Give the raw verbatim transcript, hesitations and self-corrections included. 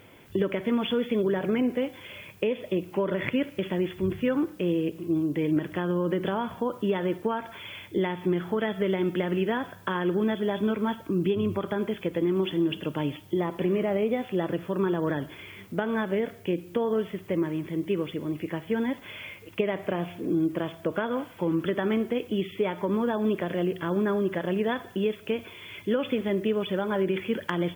Lo que hacemos hoy singularmente es eh, corregir esa disfunción eh, del mercado de trabajo y adecuar las mejoras de la empleabilidad a algunas de las normas bien importantes que tenemos en nuestro país. La primera de ellas, la reforma laboral. Van a ver que todo el sistema de incentivos y bonificaciones queda tras, trastocado completamente y se acomoda a, única, a una única realidad, y es que los incentivos se van a dirigir a la